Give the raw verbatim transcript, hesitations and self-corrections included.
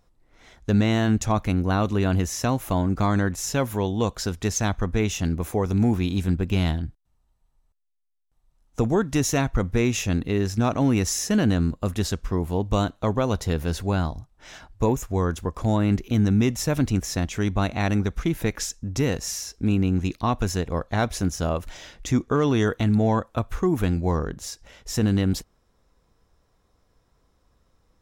The man talking loudly on his cell phone garnered several looks of disapprobation before the movie even began. The word disapprobation is not only a synonym of disapproval, but a relative as well. Both words were coined in the mid-seventeenth century by adding the prefix dis, meaning the opposite or absence of, to earlier and more approving words. Synonyms